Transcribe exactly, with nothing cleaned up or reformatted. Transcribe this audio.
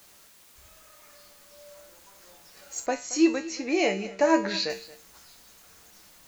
спасибо тебе и также